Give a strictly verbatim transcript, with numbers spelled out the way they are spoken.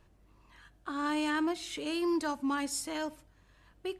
I am ashamed of myself